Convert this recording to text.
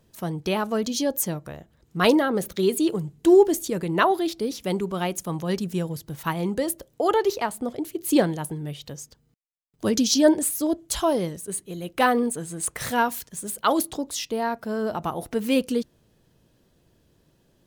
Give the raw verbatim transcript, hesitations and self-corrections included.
von der Voltigierzirkel. Mein Name ist Resi und du bist hier genau richtig, wenn du bereits vom Voltivirus befallen bist oder dich erst noch infizieren lassen möchtest. Voltigieren ist so toll. Es ist Eleganz, es ist Kraft, es ist Ausdrucksstärke, aber auch beweglich.